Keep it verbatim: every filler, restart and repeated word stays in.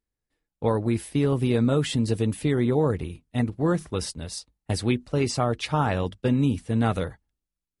Or we feel the emotions of inferiority and worthlessness as we place our child beneath another.